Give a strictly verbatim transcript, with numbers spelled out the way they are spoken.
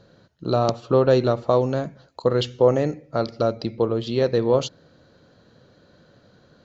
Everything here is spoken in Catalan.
La flora i la fauna corresponen a la tipologia de bosc.